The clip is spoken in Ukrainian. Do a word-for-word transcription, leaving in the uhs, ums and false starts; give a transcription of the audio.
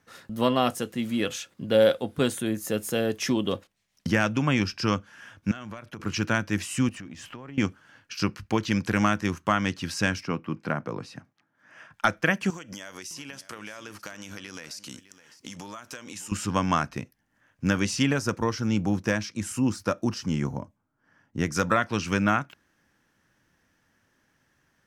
дванадцятий вірш, де описується це чудо. Я думаю, що нам варто прочитати всю цю історію, щоб потім тримати в пам'яті все, що тут трапилося. А третього дня весілля справляли в Кані Галілейській, і була там Ісусова мати. На весілля запрошений був теж Ісус та учні Його. Як забракло ж вина,